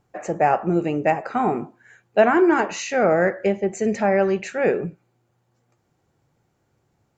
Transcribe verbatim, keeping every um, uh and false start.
about moving back home, but I'm not sure if it's entirely true.